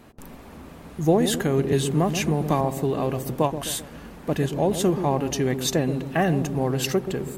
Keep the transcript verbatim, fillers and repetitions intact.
Voice code is much more powerful out of the box, but is also harder to extend and more restrictive.